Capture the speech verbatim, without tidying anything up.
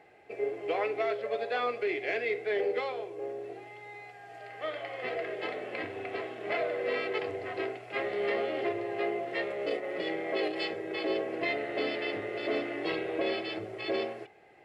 Dornboscher with a downbeat. Anything goes.